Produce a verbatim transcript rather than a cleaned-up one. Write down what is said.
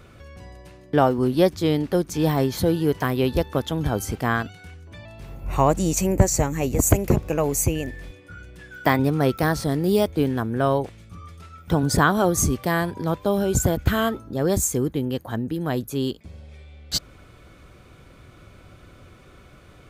來回一轉都只係需要大約一個鐘頭時間，可以稱得上係一星級嘅路線。但因為加上呢一段林路，同稍後時間落到去石灘有一小段嘅裙邊位置，